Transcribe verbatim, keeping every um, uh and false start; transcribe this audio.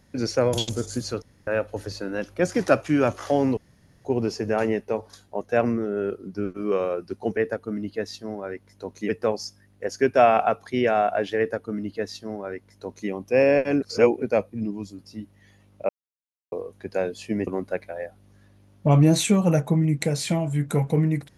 de savoir un peu plus sur ta carrière professionnelle. Qu'est-ce que tu as pu apprendre au cours de ces derniers temps en termes de, euh, de compléter ta communication avec ton client? Est-ce que tu as appris à, à gérer ta communication avec ton clientèle? C'est là où tu as appris de nouveaux outils euh, que tu as su mettre au long de ta carrière? Alors, bien sûr, la communication, vu qu'on communique